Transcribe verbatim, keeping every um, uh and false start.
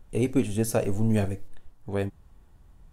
Et il peut utiliser ça et vous nuire avec. Vous voyez.